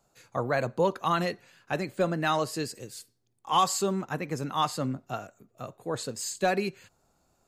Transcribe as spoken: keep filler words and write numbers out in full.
or read a book on it. I think film analysis is awesome. I think it's an awesome uh, uh, course of study.